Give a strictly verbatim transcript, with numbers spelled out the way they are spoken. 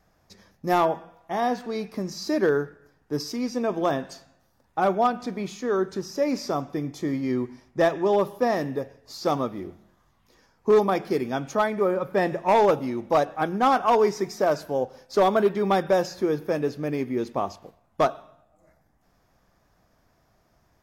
Now, as we consider the season of Lent, I want to be sure to say something to you that will offend some of you. Who am I kidding? I'm trying to offend all of you, but I'm not always successful, so I'm going to do my best to offend as many of you as possible. But